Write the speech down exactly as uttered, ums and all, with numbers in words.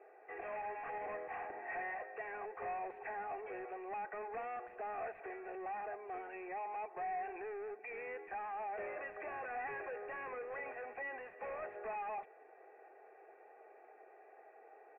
Snowboard, hat down, cross town, living like a rock star. Spend a lot of money on my brand new guitar. Baby's got a habit, diamond rings, and Fendi sports bra.